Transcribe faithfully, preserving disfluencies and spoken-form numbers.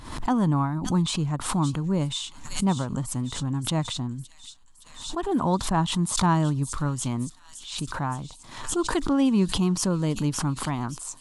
Eleanor, when she had formed a wish, never listened to an objection. "What an old-fashioned style you prose in," she cried. "Who could believe you came so lately from France?